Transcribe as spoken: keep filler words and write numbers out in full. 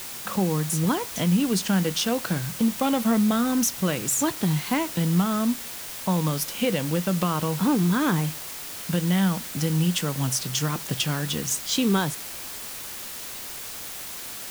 cords. What? And he was trying to choke her in front of her mom's place. What the heck? And Mom almost hit him with a bottle. Oh, my. But now Denitra wants to drop the charges. She must.